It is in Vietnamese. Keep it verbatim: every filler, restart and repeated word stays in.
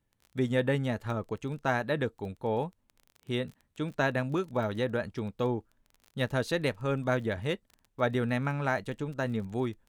Vì nhờ đây nhà thờ của chúng ta đã được củng cố. Hiện, chúng ta đang bước vào giai đoạn trùng tu. Nhà thờ sẽ đẹp hơn bao giờ hết, và điều này mang lại cho chúng ta niềm vui